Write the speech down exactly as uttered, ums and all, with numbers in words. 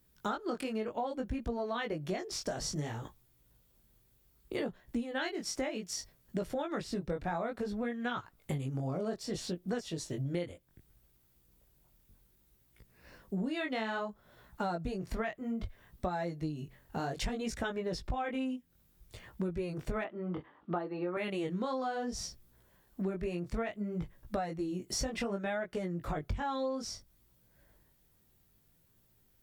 I'm looking at all the people allied against us now. You know, the United States, the former superpower, because we're not anymore. Let's just let's just admit it. We are now uh, being threatened by the uh, Chinese Communist Party. We're being threatened by the Iranian mullahs. We're being threatened by the Central American cartels.